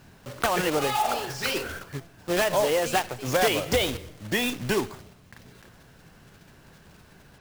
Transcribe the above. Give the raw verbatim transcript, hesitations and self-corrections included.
That one anybody? Z. We've had Z, exactly. D. D. D. Duke.